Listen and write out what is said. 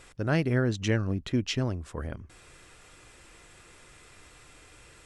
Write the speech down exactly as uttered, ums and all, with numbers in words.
The night air is generally too chilling for him.